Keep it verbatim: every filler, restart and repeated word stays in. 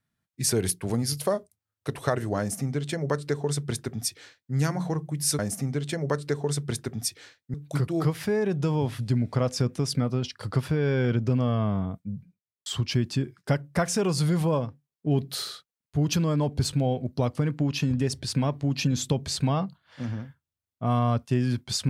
и са арестувани за това, като Харви Лайнстейн, да речем, обаче те хора са престъпници. Няма хора, които са Лайнстейн, да речем, обаче те хора са престъпници. Които... Какъв е реда в демокрацията, смяташ? Какъв е реда на случаите? Как, как се развива от получено едно писмо оплакване, получени десет писма, получени сто писма, uh-huh. а, тези писма